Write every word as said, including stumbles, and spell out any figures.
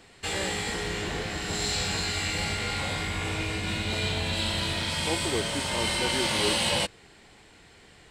Both of those two pounds heavier than